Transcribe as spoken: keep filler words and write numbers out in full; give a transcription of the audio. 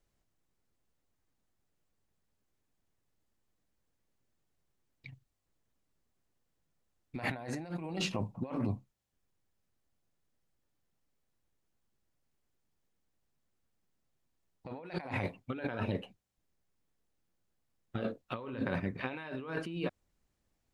ما احنا عايزين ناكل ونشرب برضه. طب اقول لك على حاجه اقول لك على حاجه اقول لك على حاجه انا دلوقتي